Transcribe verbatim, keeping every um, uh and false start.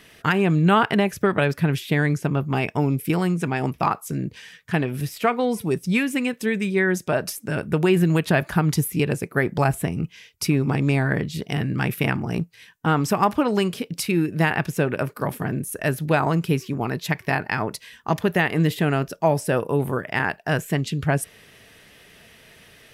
I am not an expert, but I was kind of sharing some of my own feelings and my own thoughts and kind of struggles with using it through the years, but the, the ways in which I've come to see it as a great blessing to my marriage and my family. Um, so I'll put a link to that episode of Girlfriends as well, in case you want to check that out. I'll put that in the show notes also over at Ascension Press.